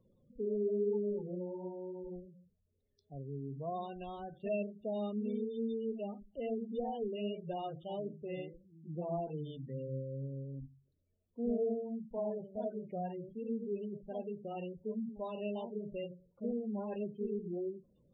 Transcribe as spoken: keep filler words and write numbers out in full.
Arvana certa mira eviale da salte garide. Cum pare sadicare, chirigui sadicare, cum pare la brute, cum are chirigui,